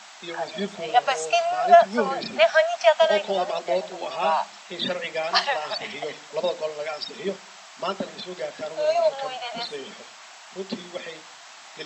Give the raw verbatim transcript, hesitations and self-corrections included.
やっぱりスキンがそのね半日開かないとダメみたいなのがin sharcigan la ansixiyo labada gol laga ansixiyo maanta la soo gaartaan oo runtii waxay